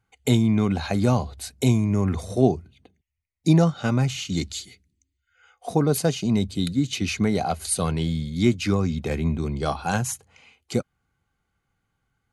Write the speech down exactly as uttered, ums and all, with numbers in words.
عین الحیات، عین الخلد، اینا همش یکیه. خلاصش اینه که یه چشمه افسانه‌ای یه جایی در این دنیا هست که